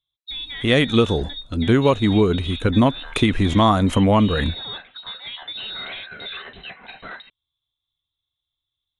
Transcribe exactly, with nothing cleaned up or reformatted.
He ate little, and do what he would, he could not keep his mind from wandering.